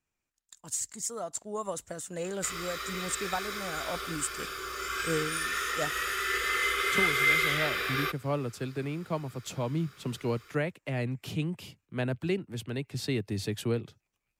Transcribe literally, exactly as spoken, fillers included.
og sidder og truer vores personale og så videre, at de måske var lidt mere oplyste. Øh, ja. To sms'er her, som vi kan forholde dig til. Den ene kommer fra Tommy, som skriver, drag er en kink. Man er blind, hvis man ikke kan se, at det er seksuelt.